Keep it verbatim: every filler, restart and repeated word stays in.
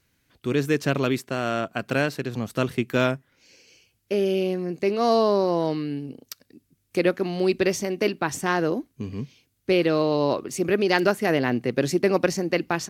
¿Tú eres de echar la vista atrás? ¿Eres nostálgica? Eh, tengo, creo que muy presente el pasado, uh-huh. pero siempre mirando hacia adelante. Pero sí tengo presente el pasado.